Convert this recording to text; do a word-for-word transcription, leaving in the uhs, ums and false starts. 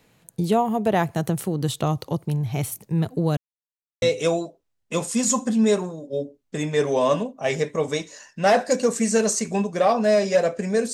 Jag har beräknat en foderstat åt min häst med år. Eu, eu fiz o primeiro, o primeiro ano, aí reprovei. Na época que eu fiz era segundo grau, né? E era primeiro